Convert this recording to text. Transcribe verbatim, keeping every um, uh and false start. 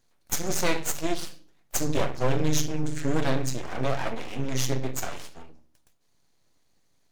Zusätzlich zu der polnischen führen sie alle eine englische Bezeichnung.